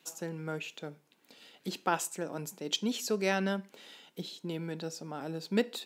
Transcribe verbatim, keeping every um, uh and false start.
basteln möchte. Ich bastel on stage nicht so gerne. Ich nehme das immer alles mit